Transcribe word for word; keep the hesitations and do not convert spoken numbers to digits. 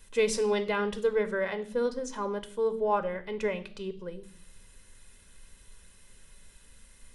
Jason went down to the river and filled his helmet full of water and drank deeply.